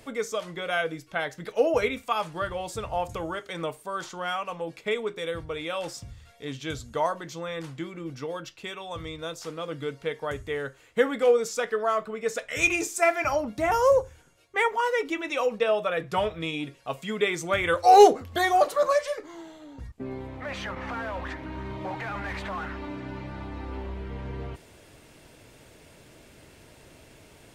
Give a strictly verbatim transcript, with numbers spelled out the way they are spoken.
we get something good out of these packs. Because, oh, eighty-five Greg Olsen off the rip in the first round. I'm okay with it. Everybody else is just garbage land doo-doo. George Kittle, I mean, that's another good pick right there. Here we go with the second round. Can we get some eighty-seven Odell? Man, why did they give me the Odell that I don't need a few days later? Oh, big Ultimate Legend! Mission failed. We'll get them next time.